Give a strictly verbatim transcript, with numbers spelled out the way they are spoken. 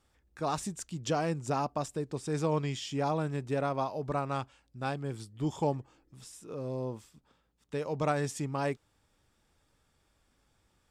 Klasický Giant zápas tejto sezóny, šialene deravá obrana, najmä vzduchom v, v, v tej obrane si Mike